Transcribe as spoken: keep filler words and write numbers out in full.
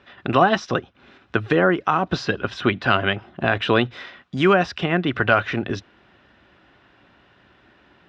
And lastly, the very opposite of sweet timing, actually, U S candy production is